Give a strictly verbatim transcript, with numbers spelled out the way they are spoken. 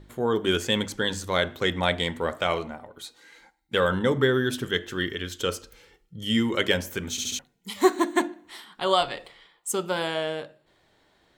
For it'll be the same experience as if I had played my game for a thousand hours. There are no barriers to victory. It is just you against the machine. I love it. So the